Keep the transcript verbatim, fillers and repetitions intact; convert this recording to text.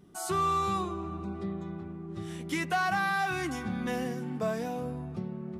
기다려